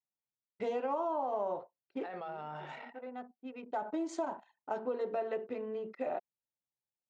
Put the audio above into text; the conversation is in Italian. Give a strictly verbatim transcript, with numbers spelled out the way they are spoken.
Però che Eh, ma dico, sempre in attività. Pensa a quelle belle penniche